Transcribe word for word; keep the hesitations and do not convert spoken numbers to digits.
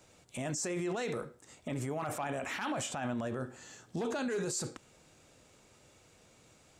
and save you labor. And if you want to find out how much time and labor, look under the support